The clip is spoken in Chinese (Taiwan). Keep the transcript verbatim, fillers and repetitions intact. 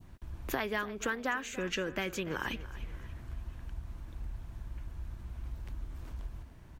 再将专家学者带进来。